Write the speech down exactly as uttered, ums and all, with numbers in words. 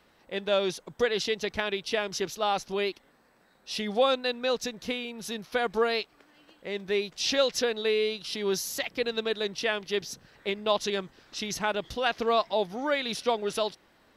in those British Inter-County Championships last week. She won in Milton Keynes in February. In the Chiltern League, she was second in the Midland Championships in Nottingham. She's had a plethora of really strong results.